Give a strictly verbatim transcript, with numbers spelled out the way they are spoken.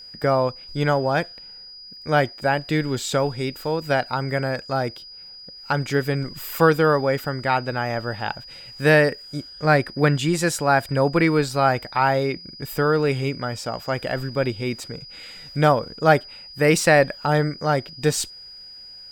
go, you know what? Like, that dude was so hateful that I'm gonna, like, I'm driven further away from God than I ever have. The, like, when Jesus left, nobody was like, I thoroughly hate myself. Like, everybody hates me. No, like, they said, I'm, like, dis-